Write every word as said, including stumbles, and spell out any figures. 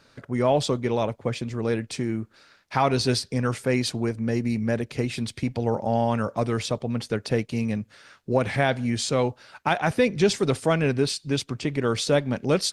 We also get a lot of questions related to how does this interface with maybe medications people are on or other supplements they're taking and what have you. So I, I think just for the front end of this, this particular segment, let's,